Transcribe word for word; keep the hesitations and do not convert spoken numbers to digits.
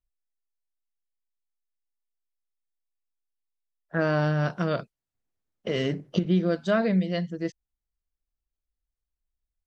Eh, allora, eh, ti dico già che mi sento di